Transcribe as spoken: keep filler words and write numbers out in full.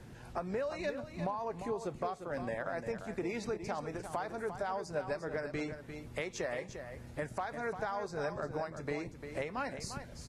A million, a million molecules of buffer in there. I think you could easily tell me that five hundred thousand of them are going to be H A, and five hundred thousand of them are going to be A minus.